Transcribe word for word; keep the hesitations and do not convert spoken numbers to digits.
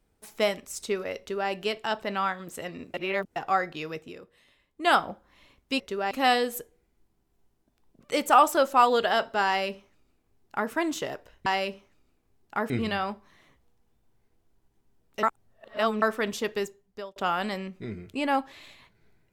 offense to it? Do I get up in arms and argue with you? No. Do I? Because it's also followed up by our friendship. By our, mm-hmm. you know, our friendship is built on, and, mm-hmm. you know,